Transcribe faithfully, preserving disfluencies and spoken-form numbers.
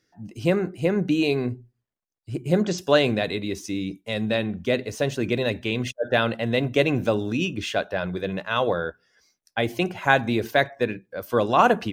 him, him being, him displaying that idiocy and then get essentially getting that game shut down and then getting the league shut down within an hour, I think had the effect that it, for a lot of people